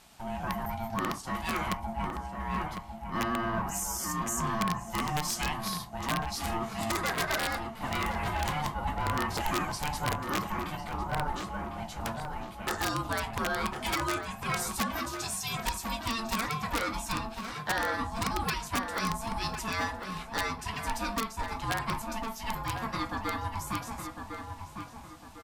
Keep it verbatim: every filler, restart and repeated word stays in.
Tickets are ten bucks at the door, and some tickets you get away from there for about six.